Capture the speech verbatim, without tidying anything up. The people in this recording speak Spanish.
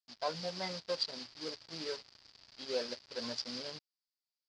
En tal momento sentí el frío y el estremecimiento